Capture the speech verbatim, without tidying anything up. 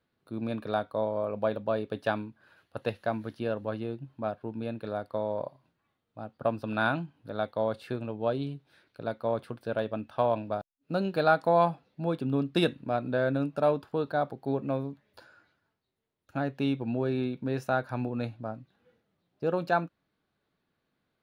cứ miền cái là có là bay là bay phải chămประเทศกัมพูชีរបស់យើងបាទរួមមានកីឡាករបាទព្រមសំណាងកីឡាករឈឿងល្វីកីឡាករឈុតសេរីវ៉ាន់ថងបាទនិងកីឡាករមួយចំនួនទៀតបាទដែលនឹងត្រូវធ្វើការប្រកួតនៅថ្ងៃទី 6 មេសាខាងមុខនេះបាទយើងរងចាំ